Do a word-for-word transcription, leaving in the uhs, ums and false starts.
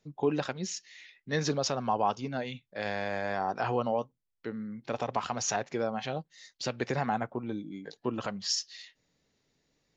كل خميس ننزل مثلا مع بعضينا ايه آه على القهوه، نقعد ثلاث اربع خمس ساعات كده مثلا، مثبتينها معانا كل ال... كل خميس.